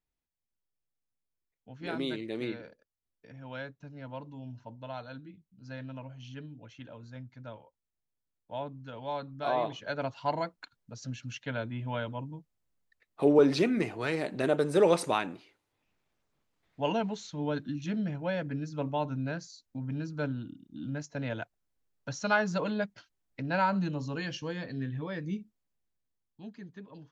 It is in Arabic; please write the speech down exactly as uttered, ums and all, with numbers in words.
وفي جميل عندك جميل. آه، هوايات تانية برضو مفضلة على قلبي، زي إن أنا أروح الجيم وأشيل أوزان كده و- وأقعد وأقعد بقى إيه، مش اه، قادر أتحرك، بس مش مشكلة، دي هواية برضو. هو الجيم هواية؟ ده انا بنزله غصب عني. والله بص، هو الجيم هواية بالنسبة لبعض الناس، وبالنسبة لناس تانية لأ. بس أنا عايز أقول لك إن أنا عندي نظرية شوية إن الهواية دي ممكن تبقى